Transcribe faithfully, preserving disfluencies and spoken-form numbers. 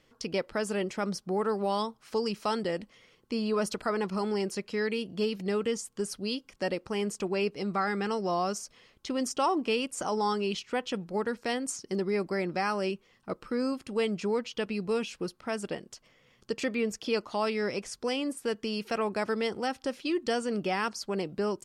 To get President Trump's border wall fully funded, the U S Department of Homeland Security gave notice this week that it plans to waive environmental laws to install gates along a stretch of border fence in the Rio Grande Valley approved when George W. Bush was president. The Tribune's Kia Collier explains that the federal government left a few dozen gaps when it built